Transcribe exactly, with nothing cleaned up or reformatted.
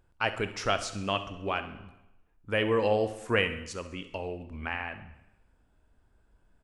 I could trust not one. They were all friends of the old man.